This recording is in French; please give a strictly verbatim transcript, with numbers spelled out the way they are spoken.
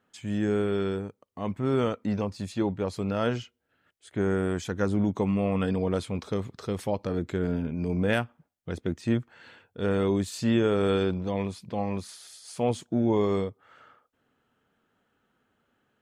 Je suis euh, un peu euh, identifié au personnage, parce que Chaka Zulu comme moi, on a une relation très très forte avec euh, nos mères respectives. Euh, aussi euh, dans le, dans le sens où euh,